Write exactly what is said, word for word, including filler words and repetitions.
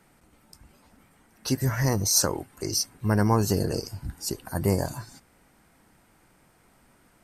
"Keep your hands so, please, mademoiselle," said Adele.